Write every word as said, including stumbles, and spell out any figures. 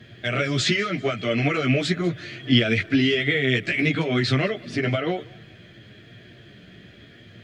Reducido en cuanto a número de músicos y a despliegue técnico y sonoro, sin embargo,